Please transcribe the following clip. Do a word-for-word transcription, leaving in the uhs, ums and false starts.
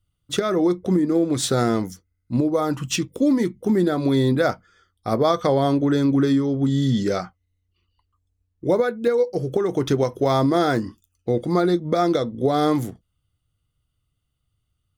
Omukyalo ow'ekkumi n'omusanvu mu bantu kikumi kkumi na mwenda abaakawangula engule y'obuyiiya. Wabaddewo okukolokotebwa kw'amaanyi okumala ebbanga ggwanvu